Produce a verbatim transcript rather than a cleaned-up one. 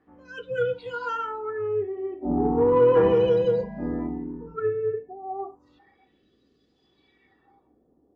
that will carry to